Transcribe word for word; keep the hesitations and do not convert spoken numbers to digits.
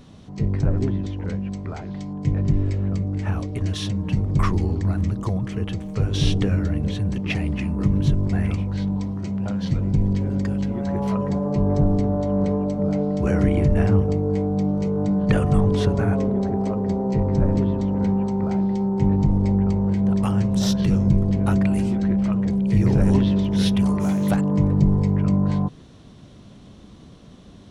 Its clothes stretched black and his How innocent and cruel ran the gauntlet of first stirrings in the changing rooms of May. Where are you now? Don't answer that. I'm still ugly. You're still fat.